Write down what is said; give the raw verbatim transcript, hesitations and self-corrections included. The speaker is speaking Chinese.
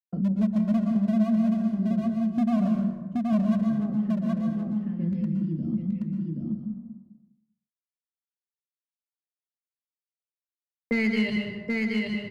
对对对对